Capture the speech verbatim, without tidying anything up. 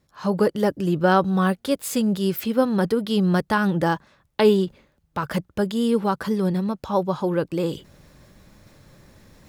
ꯍꯧꯒꯠꯂꯛꯂꯤꯕ ꯃꯥꯔꯀꯦꯠꯁꯤꯡꯒꯤ ꯐꯤꯚꯝ ꯑꯗꯨꯒꯤ ꯃꯇꯥꯡꯗ ꯑꯩ ꯄꯥꯈꯠꯄꯒꯤ ꯋꯥꯈꯜꯂꯣꯟ ꯑꯃ ꯐꯥꯎꯕ ꯍꯧꯔꯛꯂꯦ꯫